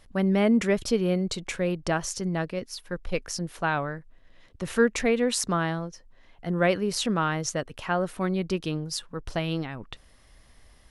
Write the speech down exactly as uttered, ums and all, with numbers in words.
When men drifted in to trade dust and nuggets for picks and flour, the fur traders smiled and rightly surmised that the California diggings were playing out.